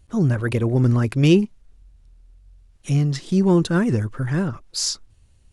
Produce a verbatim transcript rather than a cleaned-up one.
He'll never get a woman like me. And he won't either, perhaps.